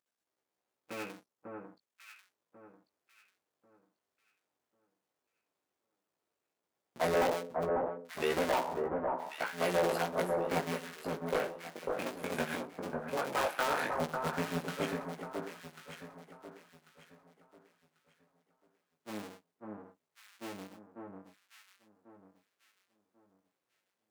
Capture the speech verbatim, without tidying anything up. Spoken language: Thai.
อืมอืมอืมอืมไม่รู้ดีไม่บอกดีไม่บอกไม่รู้ครับไม่รู้ครับเปิดวันต่อไปอืมอืมอืมอืม